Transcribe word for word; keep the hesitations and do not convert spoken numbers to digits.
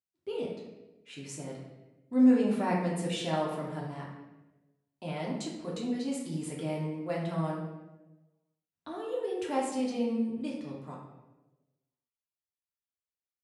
"Did," she said, removing fragments of shell from her lap. And, to put him at his ease again, went on, "Are you interested in little problems?"